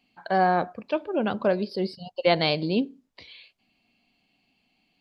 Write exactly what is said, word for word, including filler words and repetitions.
Eh, purtroppo non ho ancora visto Il Signore degli Anelli.